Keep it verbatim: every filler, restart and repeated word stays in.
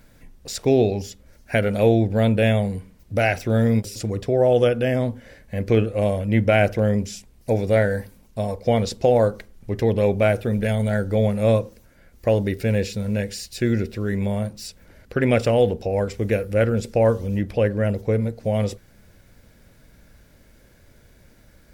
Schools had an old rundown bathroom, so we tore all that down and put uh, new bathrooms over there. Uh, Kiwanis Park, we tore the old bathroom down there going up, probably be finished in the next two to three months. Pretty much all the parks. We got Veterans Park with new playground equipment, Kiwanis